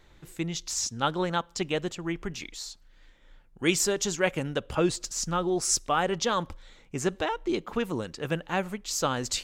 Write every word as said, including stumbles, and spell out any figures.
finished snuggling up together to reproduce. Researchers reckon the post-snuggle spider jump is about the equivalent of an average-sized